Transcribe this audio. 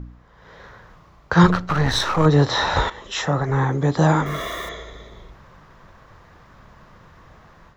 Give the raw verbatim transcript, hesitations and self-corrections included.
Как происходит черная беда?